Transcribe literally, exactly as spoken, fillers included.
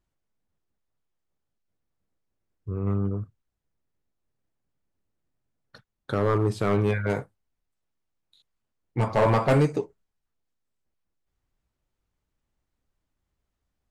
Hmm, kalau misalnya ma- kalau makan itu